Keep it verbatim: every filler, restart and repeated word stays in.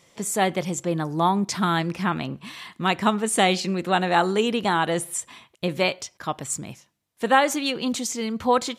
Episode that has been a long time coming. My conversation with one of our leading artists, Yvette Coppersmith. For those of you interested in portraiture